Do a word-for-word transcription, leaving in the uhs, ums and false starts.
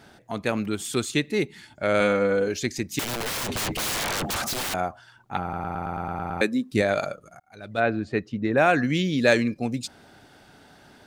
en termes de société. Euh, je sais que c'est Thierry à, à, qui est à, à la base de cette idée-là. Lui, il a une conviction